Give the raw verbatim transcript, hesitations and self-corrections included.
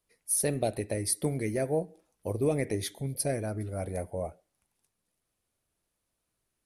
Zenbat eta hiztun gehiago, orduan eta hizkuntza erabilgarriagoa.